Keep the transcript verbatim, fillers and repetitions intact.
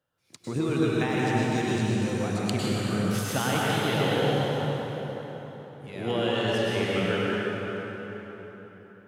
Well, who are the baddies and goodies in the watch? Keep remembering. Psych Hill yeah. was a